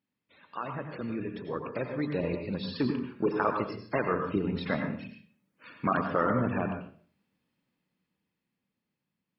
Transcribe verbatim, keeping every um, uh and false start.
I had commuted to work every day in a suit without it ever feeling strange. My firm had had